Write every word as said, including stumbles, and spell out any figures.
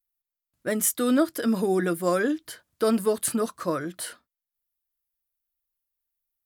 Wenn's donnert im Hohle wollt, dann wird's noch kalt.